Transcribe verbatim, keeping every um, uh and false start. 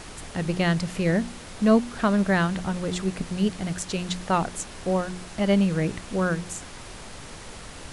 I began to fear. No common ground on which we could meet and exchange thoughts, or, at any rate, words.